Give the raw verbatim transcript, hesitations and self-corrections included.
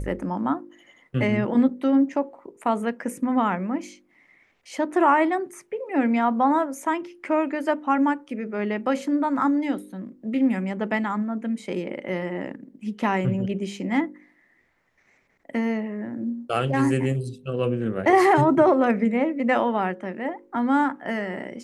izledim ama. Hı hı. Ee, unuttuğum çok fazla kısmı varmış. Shutter Island bilmiyorum ya, bana sanki kör göze parmak gibi, böyle başından anlıyorsun. Bilmiyorum, ya da ben anladım şeyi, e, Hı hikayenin hı. gidişini. Ee, Daha önce yani izlediğiniz için olabilir belki. o da olabilir. Bir de o var tabii. Ama e,